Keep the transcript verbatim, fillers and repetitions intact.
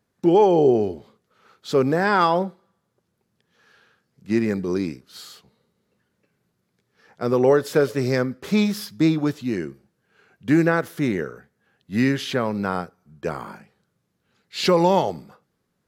Whoa. So now Gideon believes. And the Lord says to him, peace be with you. Do not fear. You shall not die. Shalom.